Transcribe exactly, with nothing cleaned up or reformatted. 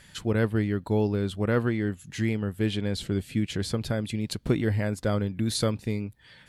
Whatever your goal is, whatever your dream or vision is for the future, sometimes you need to put your hands down and do something